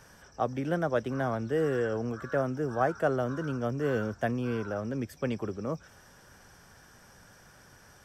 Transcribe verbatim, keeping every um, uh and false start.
அப்படி இல்லைன்னா பார்த்திங்கன்னா வந்து உங்கள்கிட்ட வந்து வாய்க்காலில் வந்து நீங்கள் வந்து தண்ணியில் வந்து மிக்ஸ் பண்ணி கொடுக்கணும்.